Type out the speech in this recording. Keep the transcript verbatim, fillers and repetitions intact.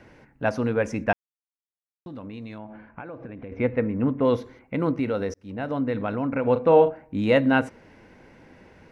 Las universitarias su dominio a los treinta y siete minutos en un tiro de esquina donde el balón rebotó y Edna